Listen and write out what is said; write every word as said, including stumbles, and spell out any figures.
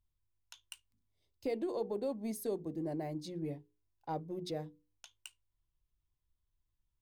Kedu obodo bụ isi obodo na Naịjirịa? Abuja.